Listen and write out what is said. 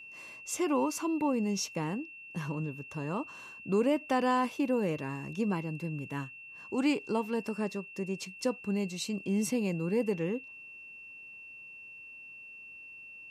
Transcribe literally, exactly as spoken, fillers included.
새로 선보이는 시간, 오늘부터요. 노래 따라 히로에락이 마련됩니다. 우리 러브레터 가족들이 직접 보내주신 인생의 노래들을